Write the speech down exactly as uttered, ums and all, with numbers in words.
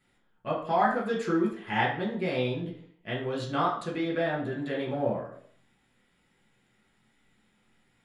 A part of the truth had been gained and was not to be abandoned anymore.